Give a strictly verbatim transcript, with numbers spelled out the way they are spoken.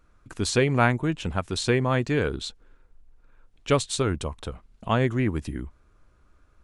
the same language and have the same ideas. Just so, Doctor. I agree with you.